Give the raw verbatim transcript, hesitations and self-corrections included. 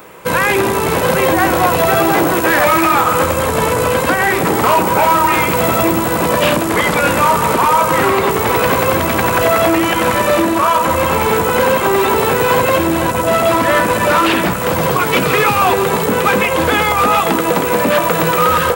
Hey! Please, everyone, get away from there! Hey! Don't worry! We will not harm you! Please, stop! Fucking kill! Fucking kill!